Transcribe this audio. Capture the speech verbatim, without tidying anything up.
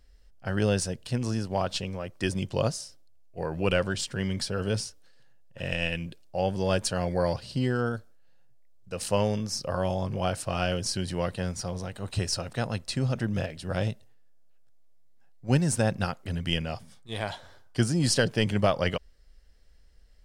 I realized that Kinsley is watching like Disney Plus or whatever streaming service, and all of the lights are on. We're all here. The phones are all on Wi-Fi as soon as you walk in. So I was like, okay, so I've got like two hundred megs, right? When is that not going to be enough? Yeah. Because then you start thinking about like